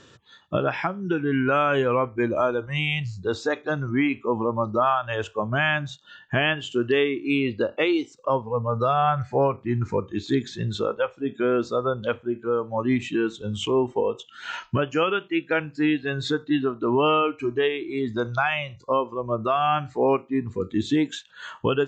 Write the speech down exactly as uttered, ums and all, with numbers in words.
Alhamdulillah Rabbil Alameen. The second week of Ramadan has commenced. Hence today is the eighth of Ramadan, fourteen forty-six in South Africa, Southern Africa, Mauritius and so forth. Majority countries and cities of the world, today is the ninth of Ramadan, fourteen forty-six. For the